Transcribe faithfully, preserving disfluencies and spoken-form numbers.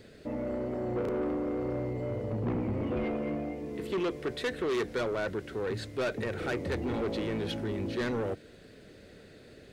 If you look particularly at Bell Laboratories, but at high technology industry in general,